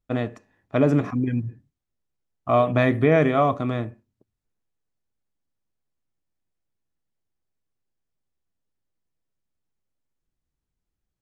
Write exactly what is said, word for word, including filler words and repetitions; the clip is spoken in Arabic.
بنات، فلازم الحمام ده. اه بقى اجباري اه كمان.